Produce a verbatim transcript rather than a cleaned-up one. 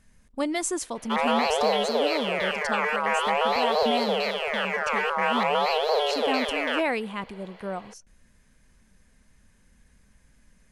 When Missus Fulton came upstairs a little later to tell Grace that the black man had come to take her home, she found three very happy little girls.